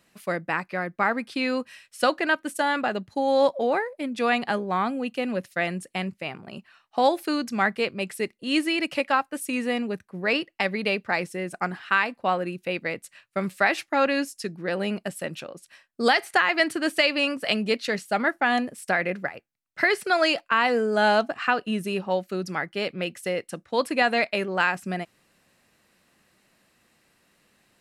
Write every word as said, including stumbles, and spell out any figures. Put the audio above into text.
for a backyard barbecue, soaking up the sun by the pool, or enjoying a long weekend with friends and family. Whole Foods Market makes it easy to kick off the season with great everyday prices on high-quality favorites, from fresh produce to grilling essentials. Let's dive into the savings and get your summer fun started right. Personally, I love how easy Whole Foods Market makes it to pull together a last-minute